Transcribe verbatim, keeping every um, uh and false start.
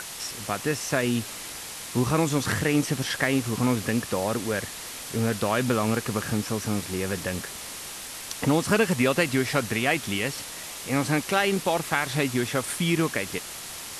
Wat is sy, hoe gaan ons ons grense verskuif, hoe gaan ons dink daaroor, en oor daai belangrike beginsels in ons lewe dink. En ons gaan 'n gedeelte uit Josua drie uitlees, en ons gaan 'n klein paar verse uit Josua vier ook uitlees.